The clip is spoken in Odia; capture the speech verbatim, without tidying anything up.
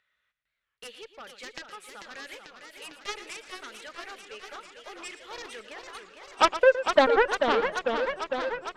ଏହି ପର୍ଯ୍ୟଟକ ସହରରେ ଇଣ୍ଟରନେଟ୍ ସଂଯୋଗର ବେଗ ଓ ନିର୍ଭରଯୋଗ୍ୟତା